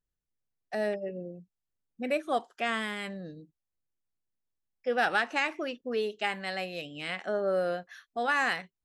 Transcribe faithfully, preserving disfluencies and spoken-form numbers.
เออไม่ได้คบกันคือแบบว่าแค่คุยคุยกันอะไรอย่างเงี้ยเออเพราะว่า